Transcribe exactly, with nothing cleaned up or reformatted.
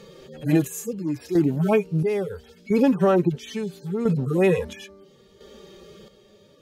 and if Sibley stayed right there, even trying to chew through the branch.